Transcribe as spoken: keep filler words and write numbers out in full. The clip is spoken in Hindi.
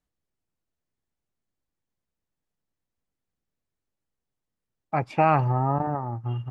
अच्छा हाँ हाँ हाँ।